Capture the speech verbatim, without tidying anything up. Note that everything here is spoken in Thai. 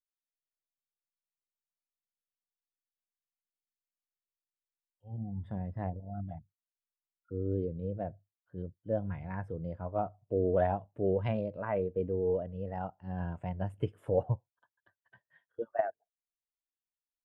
อืมใช่ๆเพราะว่าแบบคือเดี๋ยวนี้แบบคือเรื่องใหม่ล่าสุดนี้เขาก็ปูแล้วปูให้ไล่ไปดูอันนี้แล้วอ่า Fantastic Four คือแบบ